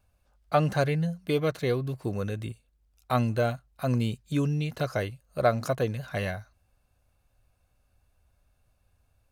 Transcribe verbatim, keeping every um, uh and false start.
आं थारैनो बे बाथ्रायाव दुखु मोनो दि आं दा आंनि इयुननि थाखाय रां खाथायनो हाया।